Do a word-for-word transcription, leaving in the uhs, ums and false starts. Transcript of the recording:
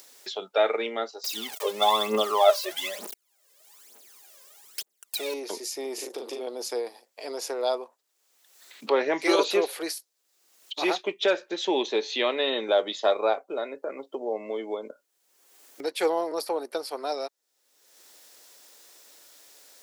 soltar rimas así, pues no, no lo hace bien. Sí, sí, sí, sí te entiendo en ese, en ese lado. Por ejemplo, si ¿sí, ¿sí escuchaste su sesión en la Bizarrap? La neta no estuvo muy buena. De hecho, no, no estuvo ni tan sonada.